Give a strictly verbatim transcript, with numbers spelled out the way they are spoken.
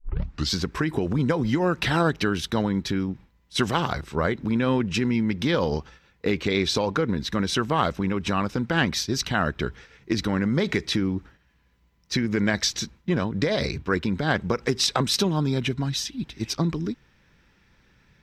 this is a prequel. We know your character's going to survive, right? We know Jimmy McGill, a k a. Saul Goodman, is going to survive. We know Jonathan Banks, his character, is going to make it to to the next, you know, day, Breaking Bad. But it's I'm still on the edge of my seat. It's unbelievable.